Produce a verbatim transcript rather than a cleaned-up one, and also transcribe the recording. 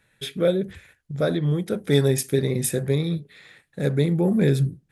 Acho que vale, vale muito a pena a experiência, é bem, é bem bom mesmo.